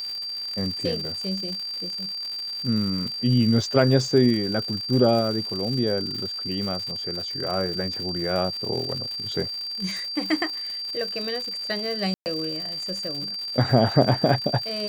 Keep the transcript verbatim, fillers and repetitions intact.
Sí, Entiendo. sí, sí, sí, sí. Mm, ¿y no extrañas eh, la cultura de Colombia, el- los climas, no sé, las ciudades, la inseguridad o bueno, no sé? Lo que menos extraño es la inseguridad, eso seguro.